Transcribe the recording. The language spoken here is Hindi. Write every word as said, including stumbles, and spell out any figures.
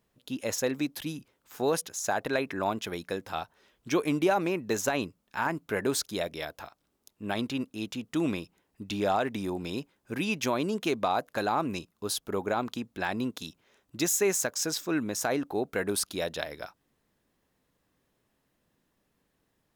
कि S L V three first satellite launch vehicle था जो इंडिया में डिज़ाइन एंड प्रोड्यूस किया गया था। नाइनटीन एटी टू में डी आर डी ओ में रीजॉइनिंग के बाद कलाम ने उस प्रोग्राम की प्लानिंग की जिससे सक्सेसफुल मिसाइल को प्रोड्यूस किया जाएगा।